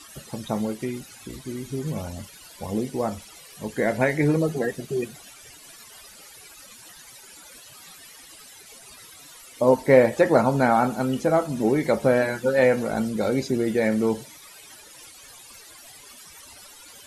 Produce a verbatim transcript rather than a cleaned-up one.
song song với cái, cái, cái hướng là quản lý của anh. Ok, anh thấy cái hướng đó có vẻ cũng tuyệt. Ok, chắc là hôm nào anh anh set up một buổi cà phê với em rồi anh gửi cái xê vê cho em luôn.